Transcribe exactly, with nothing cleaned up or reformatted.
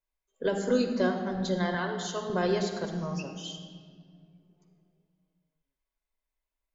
La fruita, en general, són baies carnoses.